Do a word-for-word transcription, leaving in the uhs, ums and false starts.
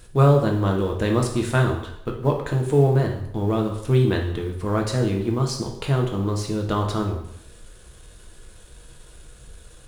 Well then, my lord, they must be found. But what can four men, or rather three men, do? For I tell you, you must not count on Monsieur d'Artagnan.